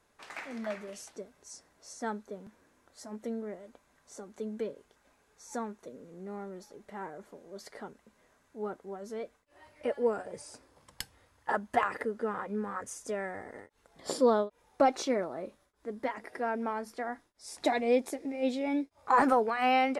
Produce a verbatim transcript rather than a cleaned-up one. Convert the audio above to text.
In the distance, something, something red, something big, something enormously powerful was coming. What was it? It was a Bakugan monster. Slowly but surely, the Bakugan monster started its invasion on the land